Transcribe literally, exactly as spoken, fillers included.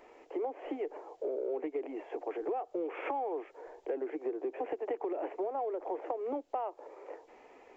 Effectivement, si on, on légalise ce projet de loi, on change la logique de l'adoption, c'est-à-dire qu'à ce moment-là, on la transforme non pas